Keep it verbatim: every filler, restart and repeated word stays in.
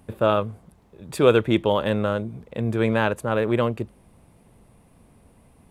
with uh, two other people, and uh, in doing that, it's not a, we don't get